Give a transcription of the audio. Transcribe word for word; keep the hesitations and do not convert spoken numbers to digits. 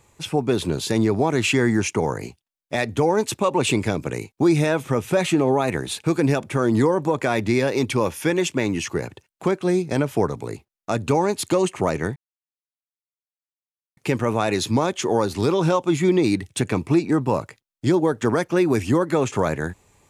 successful business and you want to share your story. At Dorrance Publishing Company, we have professional writers who can help turn your book idea into a finished manuscript quickly and affordably. A Dorrance ghostwriter can provide as much or as little help as you need to complete your book. You'll work directly with your ghostwriter